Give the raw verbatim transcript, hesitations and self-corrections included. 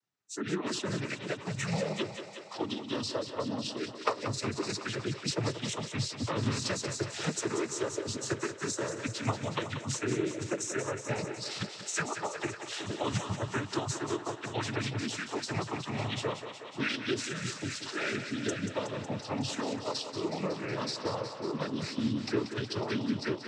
Celui qui s'en fait la coupe du monde, produit bien ça prononcé, pensez que c'est ce que j'avais pu savoir qui s'en fait si par le sens, c'est le exercice, c'est peut-être ça, et qui m'a demandé de pousser, c'est réponse, c'est reporté, on va rappeler le temps, c'est reporté, bon j'imagine que je suis forcément comme tout le monde déjà, oui bien sûr, et puis il n'y a pas la compréhension, parce qu'on avait un staff magnifique, pléthorique,